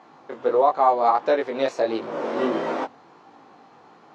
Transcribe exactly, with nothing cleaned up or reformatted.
بالواقع واعترف ان هي سليمه.